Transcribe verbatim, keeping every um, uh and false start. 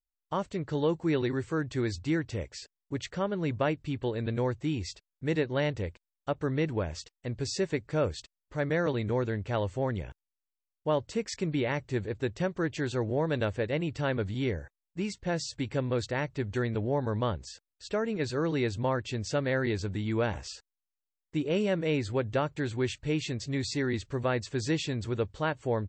often colloquially referred to as deer ticks, which commonly bite people in the Northeast, Mid-Atlantic, Upper Midwest, and Pacific Coast, primarily Northern California. While ticks can be active if the temperatures are warm enough at any time of year, these pests become most active during the warmer months, starting as early as March in some areas of the U S The A M A's What Doctors Wish Patients Knew series provides physicians with a platform